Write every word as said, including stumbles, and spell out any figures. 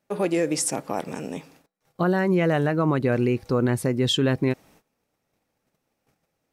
hogy ő vissza akar menni. A lány jelenleg a Magyar Légtornász Egyesületnél